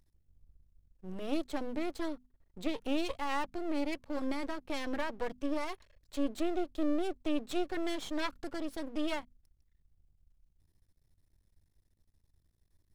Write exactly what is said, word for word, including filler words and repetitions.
में चंभे च आं जे एह् ऐप मेरे फोनै दा कैमरा बरतियै चीजें दी किन्नी तेजी कन्नै शनाखत करी सकदी ऐ।